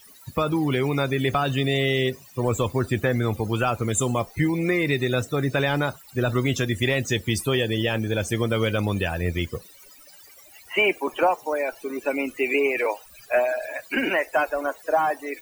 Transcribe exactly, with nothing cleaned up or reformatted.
Padule, una delle pagine, come so, forse il termine è un po' usato, ma insomma più nere della storia italiana, della provincia di Firenze e Pistoia degli anni della seconda guerra mondiale, Enrico. Sì, purtroppo è assolutamente vero, eh, è stata una strage